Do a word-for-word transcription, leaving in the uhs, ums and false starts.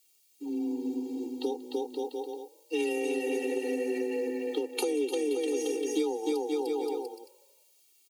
うーんととととえーとトイレよ